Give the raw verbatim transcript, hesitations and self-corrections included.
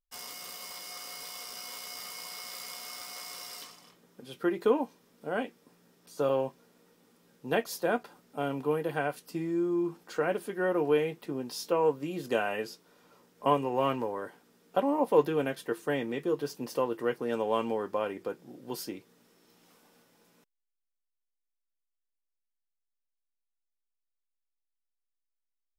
which is pretty cool. Alright, so next step, I'm going to have to try to figure out a way to install these guys on the lawnmower. I don't know if I'll do an extra frame. Maybe I'll just install it directly on the lawnmower body, but we'll see.